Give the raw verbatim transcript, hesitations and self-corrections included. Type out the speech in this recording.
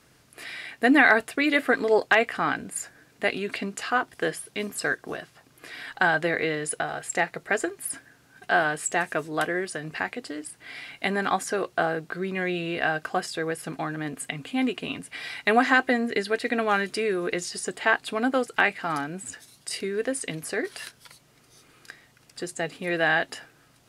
Then there are three different little icons that you can top this insert with. Uh, there is a stack of presents, a stack of letters and packages, and then also a greenery uh, cluster with some ornaments and candy canes. And what happens is what you're going to want to do is just attach one of those icons to this insert. Just adhere that